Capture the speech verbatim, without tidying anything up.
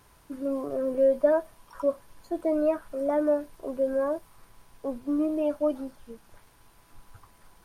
Le d'un pour soutenir l'amendement numéro dix-huit.